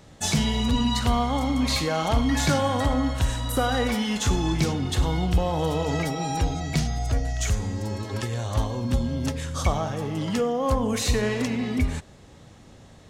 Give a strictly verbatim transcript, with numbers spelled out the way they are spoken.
情长相守，在一处永筹谋。除了你，还有谁？